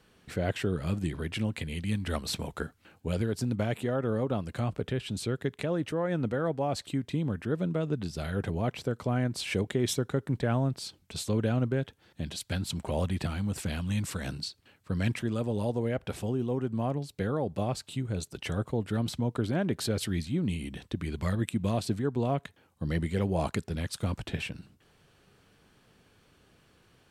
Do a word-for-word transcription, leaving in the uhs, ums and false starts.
manufacturer of the original Canadian drum smoker. Whether it's in the backyard or out on the competition circuit, Kelly Troy and the Barrel Boss Q team are driven by the desire to watch their clients showcase their cooking talents, to slow down a bit, and to spend some quality time with family and friends. From entry-level all the way up to fully loaded models, Barrel Boss Q has the charcoal drum smokers and accessories you need to be the barbecue boss of your block, or maybe get a walk at the next competition.